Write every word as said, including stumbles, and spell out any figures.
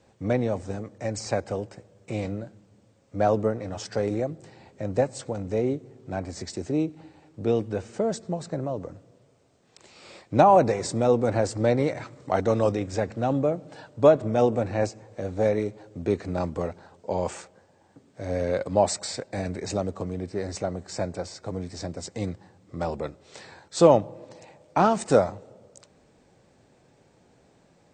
many of them, and settled in Melbourne in Australia. And that's when they, nineteen sixty-three, built the first mosque in Melbourne. Nowadays, Melbourne has many, I don't know the exact number, but Melbourne has a very big number of uh, mosques and Islamic community, Islamic centers, community centers in Melbourne. So, after